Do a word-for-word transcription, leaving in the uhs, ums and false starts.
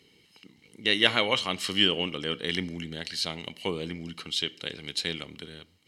jeg, jeg har jo også rent forvirret rundt og lavet alle mulige mærkelige sange, og prøvet alle mulige koncepter, som jeg talte om, det der